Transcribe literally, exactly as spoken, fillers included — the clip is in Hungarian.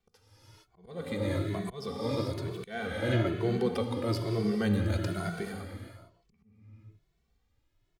Ha valakinél az a gondolat, hogy kell, vegyen meg gombot, akkor azt gondolom, hogy menjen el terápiába.